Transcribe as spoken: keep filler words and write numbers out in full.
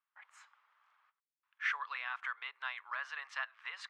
Shortly after midnight, residents at this